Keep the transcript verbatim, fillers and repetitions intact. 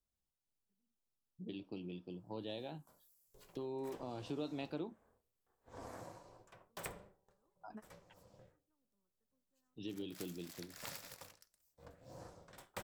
बिल्कुल बिल्कुल हो जाएगा। तो अ, शुरुआत मैं करूँ? जी बिल्कुल बिल्कुल।